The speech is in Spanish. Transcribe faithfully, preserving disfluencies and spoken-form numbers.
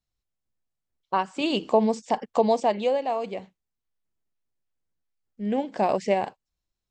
Así, como, sa- como salió de la olla. Nunca, o sea.